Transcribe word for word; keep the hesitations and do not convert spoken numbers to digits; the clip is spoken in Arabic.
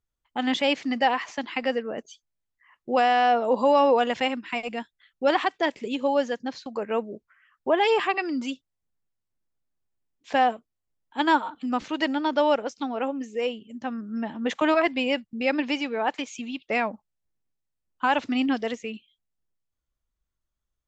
انا شايف ان ده احسن حاجة دلوقتي. و- وهو ولا فاهم حاجة، ولا حتى هتلاقيه هو ذات نفسه جربه، ولا اي حاجة من دي. فانا المفروض ان انا ادور اصلا وراهم ازاي؟ انت م... مش كل واحد بي... بيعمل فيديو بيبعت لي السي في بتاعه، هعرف منين هو دارس ايه؟